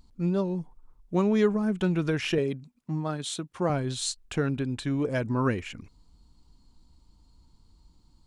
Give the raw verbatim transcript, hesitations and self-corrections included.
No, when we arrived under their shade, my surprise turned into admiration.